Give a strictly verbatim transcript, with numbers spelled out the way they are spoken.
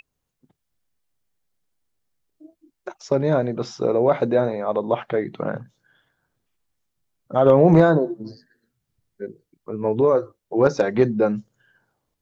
أحسن يعني، بس لو واحد يعني على الله حكايته يعني. على العموم يعني الموضوع واسع جدا،